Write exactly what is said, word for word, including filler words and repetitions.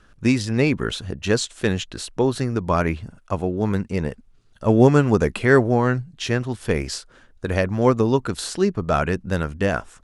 These neighbors had just finished disposing the body of a woman in it, a woman with a careworn, gentle face that had more the look of sleep about it than of death.